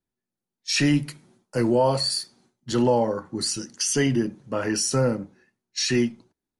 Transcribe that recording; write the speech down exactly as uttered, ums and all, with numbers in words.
Sheikh Awais Jallar was succeeded by his son Sheikh